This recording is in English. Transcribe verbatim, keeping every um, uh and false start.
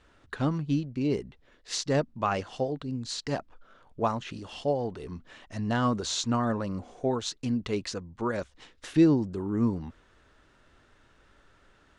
Come he did, step by halting step, while she hauled him, and now the snarling, hoarse intakes of breath filled the room.